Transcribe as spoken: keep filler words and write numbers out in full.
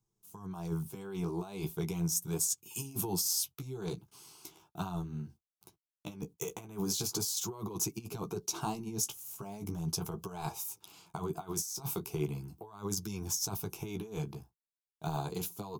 for my very life against this evil spirit. Um, and, and it was just a struggle to eke out the tiniest fragment of a breath. I, w- I was suffocating, or I was being suffocated. Uh, it felt